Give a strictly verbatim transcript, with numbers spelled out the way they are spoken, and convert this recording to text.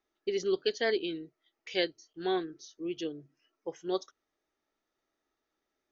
It is located in Piedmont region of North Carolina.